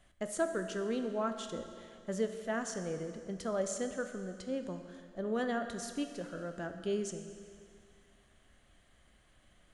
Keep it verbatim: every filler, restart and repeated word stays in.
At supper, Jereen watched it, as if fascinated, until I sent her from the table and went out to speak to her about gazing.